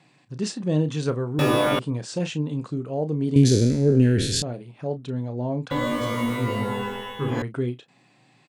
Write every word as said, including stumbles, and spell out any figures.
The disadvantages of a rule making a session include all the meetings of an ordinary society held during a long time were very great.